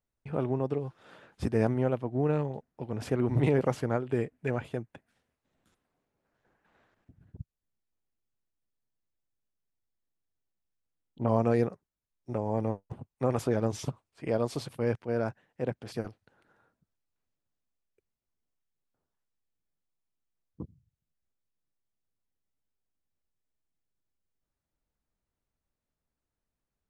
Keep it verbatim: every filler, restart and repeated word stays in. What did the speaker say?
algún otro, si te dan miedo las vacunas o, o conocí algún miedo irracional de, de más gente. No, no, yo no, no, no, no, no soy Alonso. Sí, Alonso se fue después, era, era especial.